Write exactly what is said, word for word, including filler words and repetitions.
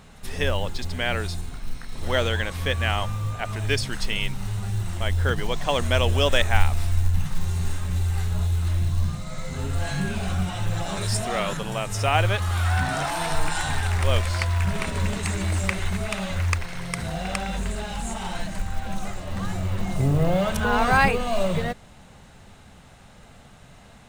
hill. It just matters where they're going to fit now after this routine by Kirby. What color medal will they have? Let's throw a little outside of it. Close. All right.